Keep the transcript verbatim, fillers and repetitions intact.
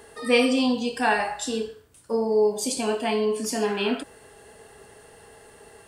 Verde indica que o sistema está em funcionamento.